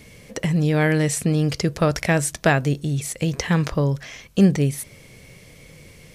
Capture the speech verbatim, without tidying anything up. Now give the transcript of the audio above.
And you are listening to podcast Body is a Temple. In this